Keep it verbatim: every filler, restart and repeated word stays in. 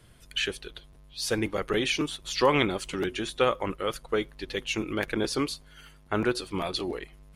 shifted, sending vibrations strong enough to register on earthquake detection mechanisms hundreds of miles away.